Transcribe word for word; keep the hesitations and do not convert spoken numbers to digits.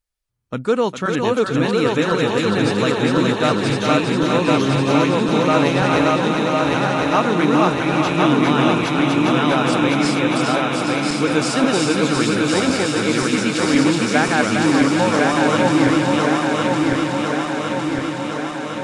A good alternative to many available things like how to remove P G online space with a simple user interface. It's easy to remove back